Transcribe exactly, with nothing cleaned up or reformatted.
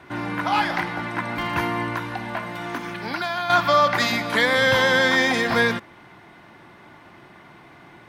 Never became it.